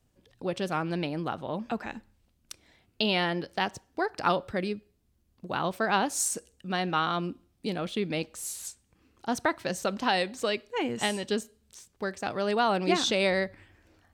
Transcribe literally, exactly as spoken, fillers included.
which is on the main level. Okay. And that's worked out pretty well for us. My mom, you know, she makes us breakfast sometimes, like, nice. And it just works out really well. And we yeah. share